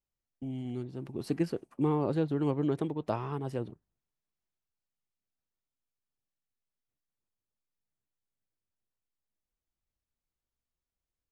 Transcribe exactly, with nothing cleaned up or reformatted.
Mm, No, yo tampoco. Sé que es más hacia el sur nomás, pero no es tampoco tan hacia el sur.